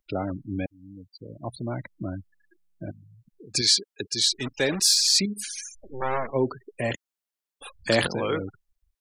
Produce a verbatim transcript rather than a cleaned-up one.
klaar mee om het uh, af te maken. Maar uh, het, is, het is intensief, maar ook echt, echt leuk. leuk.